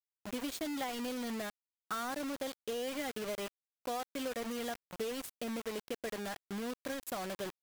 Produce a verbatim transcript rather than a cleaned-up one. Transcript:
division ലൈനിൽ നിന്ന് ആറ് മുതൽ ഏഴ് അടി വരെ കോർട്ടിലുടനീളം ബേസ് എന്ന് വിളിക്കപ്പെടുന്ന ന്യൂട്രൽ സോണുകൾ